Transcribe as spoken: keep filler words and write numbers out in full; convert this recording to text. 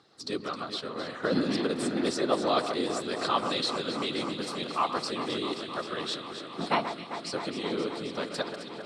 Stupid, I'm not sure where I heard this, but it's missing the luck is the combination of the meeting between opportunity and preparation. Okay. So can you, can you like, t